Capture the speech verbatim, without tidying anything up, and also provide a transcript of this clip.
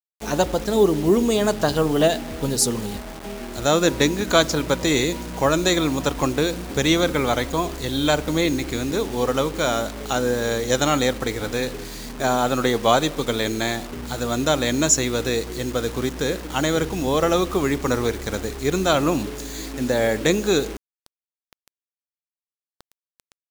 அதை பற்றின ஒரு முழுமையான தகவல்களை கொஞ்சம் சொல்லுங்கள். அதாவது டெங்கு காய்ச்சல் பற்றி குழந்தைகள் முதற்கொண்டு பெரியவர்கள் வரைக்கும் எல்லாருக்குமே இன்றைக்கி வந்து ஓரளவுக்கு அது எதனால் ஏற்படுகிறது, அதனுடைய பாதிப்புகள் என்ன, அது வந்தால் என்ன செய்வது என்பது குறித்து அனைவருக்கும் ஓரளவுக்கு விழிப்புணர்வு இருக்கிறது. இருந்தாலும் இந்த டெங்கு